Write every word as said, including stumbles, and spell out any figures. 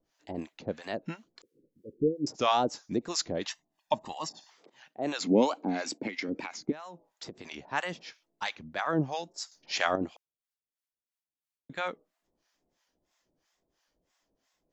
and Kevin Etten. The film stars Nicolas Cage, of course, and as well as Pedro Pascal, Tiffany Haddish, Ike Barinholtz, Sharon Go.